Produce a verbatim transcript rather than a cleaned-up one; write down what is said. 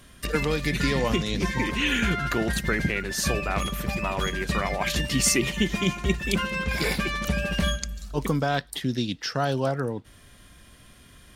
Get a really good deal on these. Gold spray paint is sold out in a fifty mile radius around Washington, D C Welcome back to the Trilateral